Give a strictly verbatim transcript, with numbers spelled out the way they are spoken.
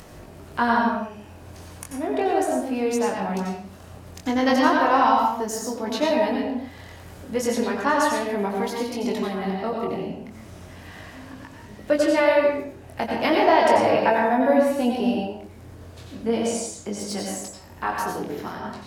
Um, I remember dealing with some fears that morning. And then to top it off, the school board chairman visited my classroom for my first fifteen to twenty minute opening. But you know, at the end of that day, I remember thinking, this is just absolutely fun.